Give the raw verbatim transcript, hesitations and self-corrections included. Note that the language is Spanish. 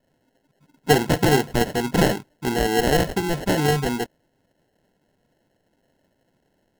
Plantas en el Parque Central, inaugurada hace unos años donde